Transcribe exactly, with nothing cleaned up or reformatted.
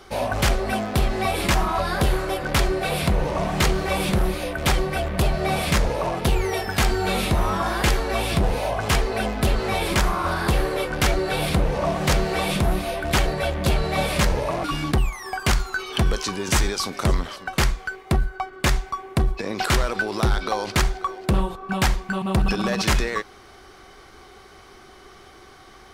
Bet you didn't see this one coming. The incredible Lago. No, no, no, no, no. The legendary.